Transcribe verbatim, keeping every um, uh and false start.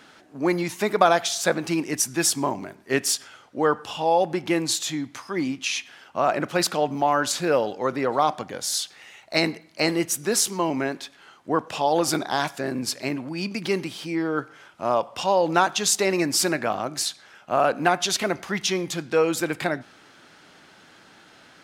When you think about Acts seventeen, it's this moment. It's where Paul begins to preach uh, in a place called Mars Hill or the Areopagus. And, and it's this moment where Paul is in Athens, and we begin to hear uh, Paul not just standing in synagogues, uh, not just kind of preaching to those that have kind of